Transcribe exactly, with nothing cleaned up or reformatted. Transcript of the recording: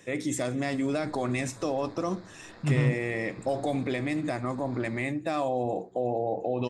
Eh, quizás me ayuda con esto otro que uh-huh. o complementa, ¿no? Complementa o, o, o